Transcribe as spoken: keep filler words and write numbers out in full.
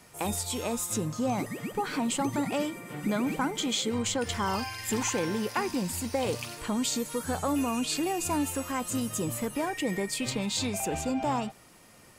S G S 检验不含双酚 A， 能防止食物受潮，阻水力 二点四倍，同时符合欧盟十六项塑化剂检测标准的屈臣氏锁鲜袋。